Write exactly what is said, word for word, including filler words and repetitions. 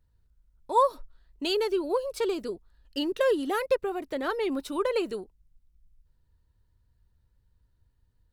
ఓహ్, నేనది ఊహించలేదు. ఇంట్లో ఇలాంటి ప్రవర్తన మేము చూడలేదు.